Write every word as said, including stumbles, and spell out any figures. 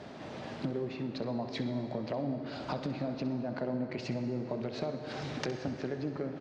nu reușim să luăm acțiune unul contra unul, atunci când aducem mingea în care noi câștigăm duelul cu adversarul, trebuie să înțelegem că